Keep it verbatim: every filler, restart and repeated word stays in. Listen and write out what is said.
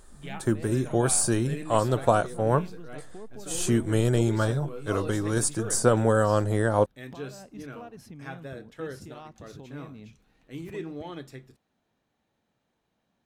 to B or C on the platform, shoot me an email. It'll be listed somewhere on here. I'll and just, you know, have that turret not be part of the challenge. And you didn't want to take the